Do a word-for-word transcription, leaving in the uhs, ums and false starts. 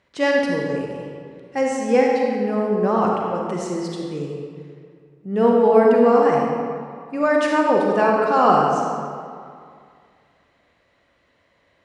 Gentle lady, as yet you know not what this is to be. No more do I. You are troubled without cause.